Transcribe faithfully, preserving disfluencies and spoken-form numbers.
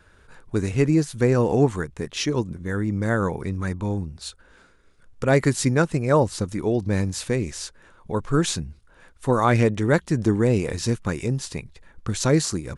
with a hideous veil over it that chilled the very marrow in my bones. But I could see nothing else of the old man's face or person, for I had directed the ray as if by instinct, precisely